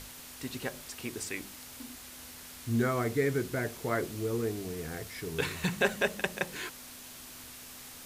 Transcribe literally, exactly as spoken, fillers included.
Did you get to keep the suit? No, I gave it back quite willingly, actually.